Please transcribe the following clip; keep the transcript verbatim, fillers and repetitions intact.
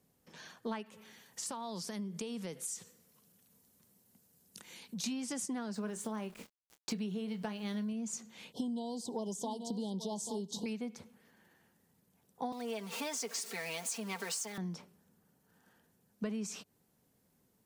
like Saul's and David's. Jesus knows what it's like to be hated by enemies. He knows what it's like to be unjustly treated. Only in his experience, he never sinned. But he's